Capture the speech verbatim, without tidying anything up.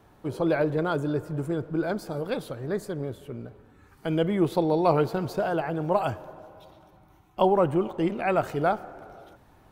ويصلي على الجنائز التي دفنت بالأمس، هذا غير صحيح، ليس من السنة. النبي صلى الله عليه وسلم سأل عن امرأة أو رجل، قيل على خلاف،